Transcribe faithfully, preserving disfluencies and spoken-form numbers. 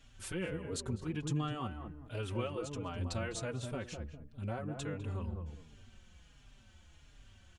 Fair was completed to my honor, as well as to my entire satisfaction, and I returned home.